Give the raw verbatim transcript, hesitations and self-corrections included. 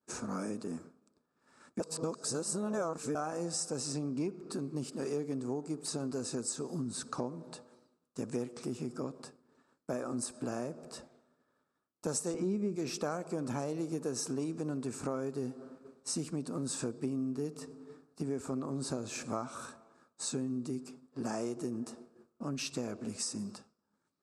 Freude. Das Besondere auch weiß, dass es ihn gibt und nicht nur irgendwo gibt, sondern dass er zu uns kommt, der wirkliche Gott, bei uns bleibt, dass der ewige, starke und heilige das Leben und die Freude sich mit uns verbindet, die wir von uns aus schwach, sündig, leidend und sterblich sind.